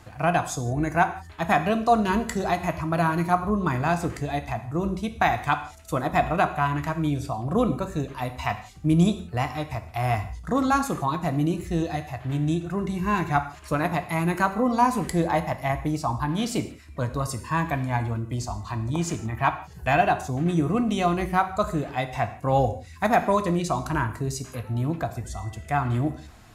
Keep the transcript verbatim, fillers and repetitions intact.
ระดับสูงนะครับ iPad เริ่มต้นนั้นคือ iPad ธรรมดานะครับรุ่นใหม่ล่าสุดคือ iPad รุ่นที่แปดครับส่วน iPad ระดับกลางนะครับมีอยู่สองรุ่นก็คือ iPad mini และ iPad Air รุ่นล่าสุดของ iPad mini คือ iPad mini รุ่นที่ห้าครับส่วน iPad Air นะครับรุ่นล่าสุดคือ iPad Air ปี สองพันยี่สิบเปิดตัวสิบห้ากันยายนปี สองพันยี่สิบนะครับและระดับสูงมีอยู่รุ่นเดียวนะครับก็คือ iPad Pro iPad Pro จะมีสองขนาดคือสิบเอ็ดนิ้วกับ สิบสองจุดเก้า นิ้ว